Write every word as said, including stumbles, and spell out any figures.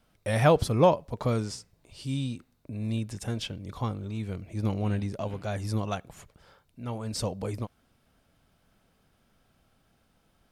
it helps a lot because he needs attention. You can't leave him. He's not one of these other guys. He's not like, no insult, but he's not